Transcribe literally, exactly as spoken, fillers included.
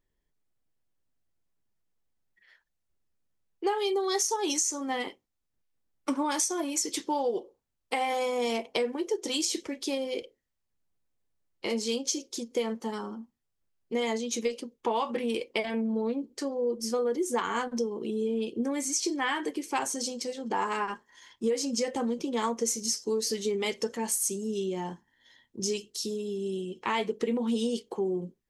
Não, e não é só isso, né? Não é só isso, tipo, é, é muito triste porque é gente que tenta, né? A gente vê que o pobre é muito desvalorizado e não existe nada que faça a gente ajudar. E hoje em dia tá muito em alta esse discurso de meritocracia, de que, ai, do primo rico.